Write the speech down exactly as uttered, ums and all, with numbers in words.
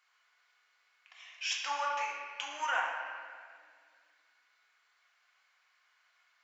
Что ты, дура?